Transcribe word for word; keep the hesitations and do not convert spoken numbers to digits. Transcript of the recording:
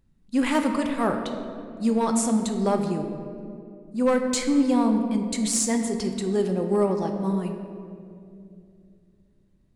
You have a good heart. You want someone to love you. You are too young and too sensitive to live in a world like mine.